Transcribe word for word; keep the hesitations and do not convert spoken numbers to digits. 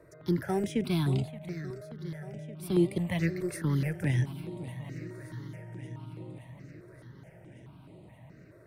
and calms you down so you can better control your breath.